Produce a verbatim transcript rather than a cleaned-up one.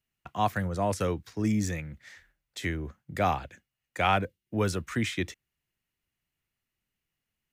offering was also pleasing to God. God was appreciative